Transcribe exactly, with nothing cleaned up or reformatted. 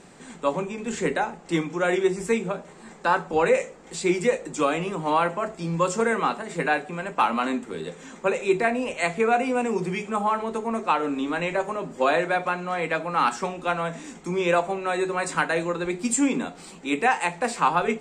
তখন কিন্তু সেটা টেম্পোরারি বেসিসেই হয়। তারপরে সেই যে জয়েনিং হওয়ার পর তিন বছরের মাথায় সেটা আর কি মানে পার্মানেন্ট হয়ে যায়। ফলে এটা নিয়ে একেবারেই মানে উদ্বিগ্ন হওয়ার মতো কোনো কারণ নেই। মানে এটা কোনো ভয়ের ব্যাপার নয়, এটা কোনো আশঙ্কা নয়, তুমি এরকম নয় যে তোমায় ছাঁটাই করে দেবে, কিছুই না। এটা একটা স্বাভাবিক